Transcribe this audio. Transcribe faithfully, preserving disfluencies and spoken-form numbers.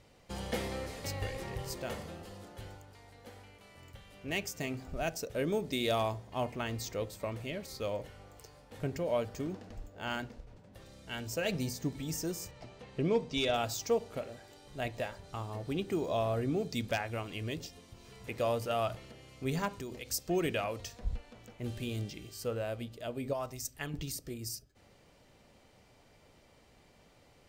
It's great, it's done. Next thing, let's remove the uh, outline strokes from here. So Control Alt two and and select these two pieces. Remove the uh, stroke color like that. Uh, we need to uh, remove the background image because uh, we have to export it out in P N G so that we uh, we got this empty space.